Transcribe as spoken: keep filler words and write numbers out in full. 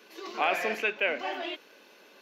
Аз съм след тебе.